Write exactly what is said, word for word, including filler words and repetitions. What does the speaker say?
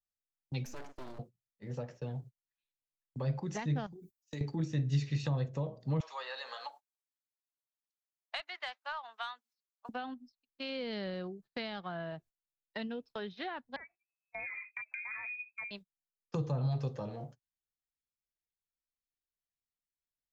Exactement. Exactement. Bah écoute, c'est D'accord. cool, c'est cool cette discussion avec toi. Moi, je dois y aller maintenant. Eh bien, d'accord, on va en, on va en discuter euh, ou faire euh, un autre jeu après. Totalement, totalement.